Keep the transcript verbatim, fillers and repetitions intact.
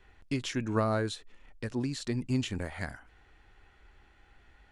It should rise at least an inch and a half.